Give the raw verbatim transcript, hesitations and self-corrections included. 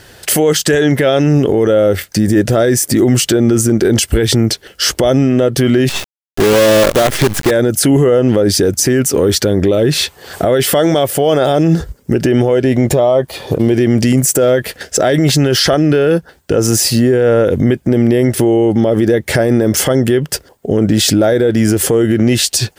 vorstellen kann oder die Details, die Umstände sind entsprechend spannend natürlich. Der darf jetzt gerne zuhören, weil ich erzähl's euch dann gleich. Aber ich fange mal vorne an mit dem heutigen Tag, mit dem Dienstag. Ist eigentlich eine Schande, dass es hier mitten im Nirgendwo mal wieder keinen Empfang gibt und ich leider diese Folge nicht